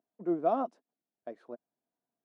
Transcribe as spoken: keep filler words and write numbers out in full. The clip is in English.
do that. Excellent.